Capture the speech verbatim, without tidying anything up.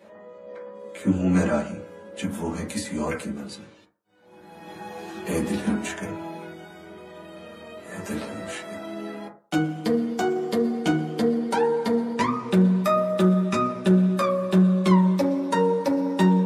क्यों हूं मैं राही जब वो है किसी और की मंजिल। ए दिल है मुश्किल, ए दिल है मुश्किल।